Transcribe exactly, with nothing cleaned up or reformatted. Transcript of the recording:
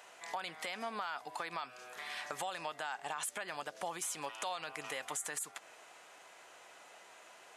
onim temama u kojima volimo da raspravljamo, da povisimo ton, gde postoje su